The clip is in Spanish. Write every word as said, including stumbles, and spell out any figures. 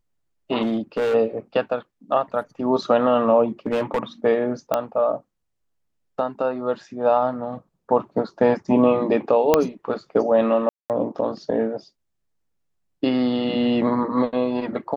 Y qué, qué atra- atractivo suena, ¿no? Y qué bien por ustedes, tanta, tanta diversidad, ¿no? Porque ustedes tienen de todo y pues qué bueno, ¿no? Entonces, y me,